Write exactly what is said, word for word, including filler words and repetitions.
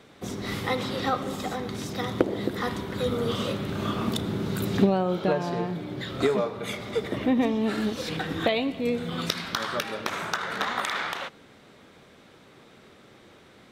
And he helped me to understand how to play music. Well done. Bless you. You're welcome. Thank you. No problem.